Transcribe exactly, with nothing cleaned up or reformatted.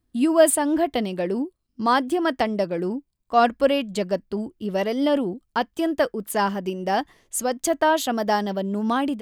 ಯುವ ಸಂಘಟನೆಗಳು, ಮಾಧ್ಯಮ ತಂಡಗಳು, ಕಾರ್ಪೊರೇಟ್ ಜಗತ್ತು ಇವರೆಲ್ಲರೂ ಅತ್ಯಂತ ಉತ್ಸಾಹದಿಂದ ಸ್ವಚ್ಛತಾ ಶ್ರಮದಾನವನ್ನು ಮಾಡಿದರು.